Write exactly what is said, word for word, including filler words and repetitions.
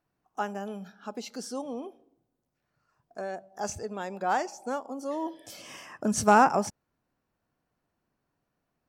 Und dann habe ich gesungen, äh, erst in meinem Geist, ne, und so. Und zwar aus